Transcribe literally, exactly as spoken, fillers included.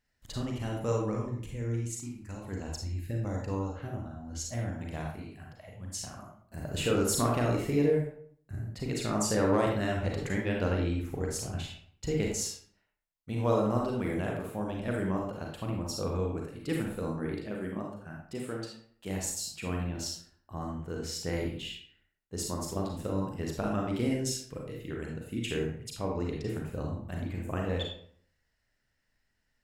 Tony Caldwell, Ronan Carey, Stephen Colfer, that's me, Finbar Doyle, Hannah Manless, Erin McGaffey, and Edwin Salmon. Uh, the show at the Smock Alley Theatre. Uh, tickets are on sale right now. Head to dreambound.ie forward slash tickets. Meanwhile, in London, we are now performing every month at twenty-one Soho with a different film read every month and different guests joining us on the stage. This month's London film is Batman Begins, but if you're in the future, it's probably a different film, and you can find out